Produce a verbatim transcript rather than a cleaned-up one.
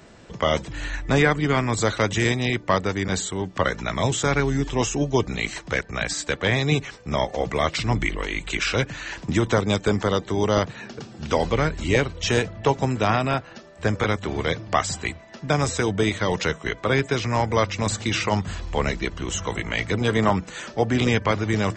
Pad. Najavljivano zahlađenje i padavine su pred nama. U Sarajevu jutros ugodnih petnaest stepeni, no oblačno, bilo je i kiše. Jutarnja temperatura dobra jer će tokom dana temperature pasti. Danas se u B i H očekuje pretežno oblačno s kišom, ponegdje pljuskovima i grmljavinom, obilnije padavine